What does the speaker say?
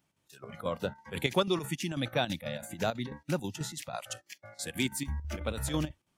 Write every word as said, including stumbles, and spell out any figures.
Se lo ricorda, perché quando l'officina meccanica è affidabile, la voce si sparge. Servizi, preparazione,